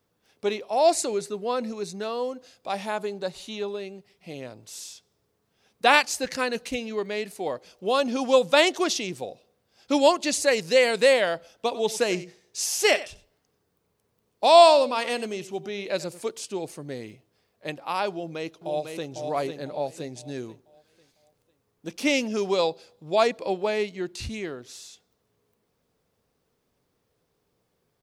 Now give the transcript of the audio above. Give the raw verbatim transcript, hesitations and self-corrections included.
But he also is the one who is known by having the healing hands. That's the kind of king you were made for. One who will vanquish evil. Who won't just say, there, there, but will say, sit. All of my enemies will be as a footstool for me, and I will make all things right and all things new. The king who will wipe away your tears.